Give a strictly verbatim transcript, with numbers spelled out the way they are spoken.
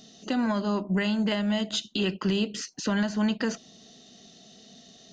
De este modo, Brain Damage y Eclipse son las únicas